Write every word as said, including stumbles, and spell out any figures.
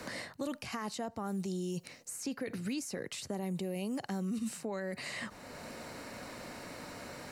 little catch up on the secret research that I'm doing um, for